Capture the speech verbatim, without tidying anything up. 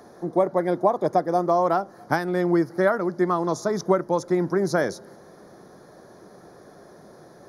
Un cuerpo en el cuarto, está quedando ahora Handling with Care, última unos seis cuerpos King Princess.